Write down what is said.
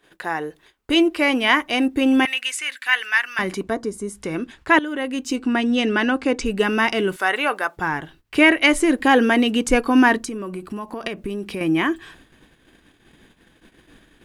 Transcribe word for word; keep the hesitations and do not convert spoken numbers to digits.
Kal. Piny Kenya en piny ma nigi sirkal mar multi-party system kaluwore gi chik manyien manoket higa ma eluf ariyo gi apar. Ker e sirkal ma nigi teko mar timo gik moko e piny Kenya.